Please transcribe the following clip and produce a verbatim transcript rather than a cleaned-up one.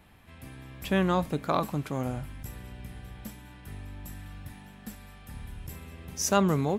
Turn off the car controller. Some remote